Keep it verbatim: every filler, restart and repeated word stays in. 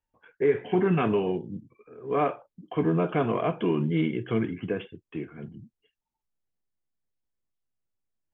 え、コロナのは、コロナ禍の後にそれ行き出したっていう感じ？